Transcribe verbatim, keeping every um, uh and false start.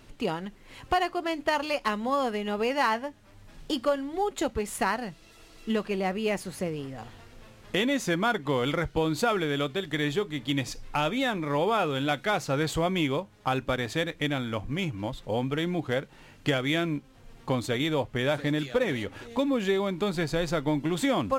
para comentarle a modo de novedad y con mucho pesar lo que le había sucedido. En ese marco, el responsable del hotel creyó que quienes habían robado en la casa de su amigo, al parecer eran los mismos, hombre y mujer, que habían conseguido hospedaje en el previo. ¿Cómo llegó entonces a esa conclusión?